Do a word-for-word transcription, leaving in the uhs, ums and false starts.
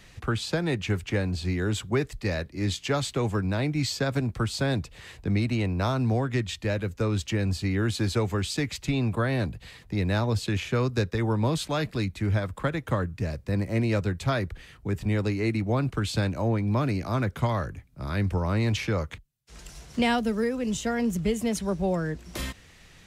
Percentage of Gen Zers with debt is just over ninety-seven percent. The median non-mortgage debt of those Gen Zers is over sixteen grand. The analysis showed that they were most likely to have credit card debt than any other type, with nearly eighty-one percent owing money on a card. I'm Brian Shook. Now the Rue Insurance Business Report.